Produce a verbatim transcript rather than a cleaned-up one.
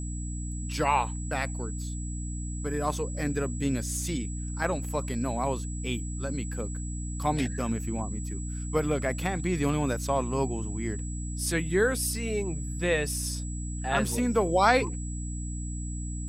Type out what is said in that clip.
jaw backwards. But it also ended up being a C. I don't fucking know. I was eight. Let me cook. Call me dumb if you want me to. But look, I can't be the only one that saw logos weird. So you're seeing this as I'm seeing the white